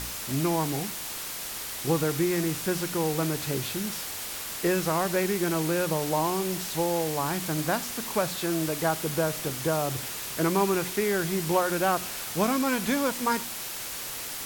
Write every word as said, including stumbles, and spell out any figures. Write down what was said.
normal? Will there be any physical limitations? Is our baby going to live a long, full life? And that's the question that got the best of Dub. In a moment of fear, he blurted out, what am I going to do if my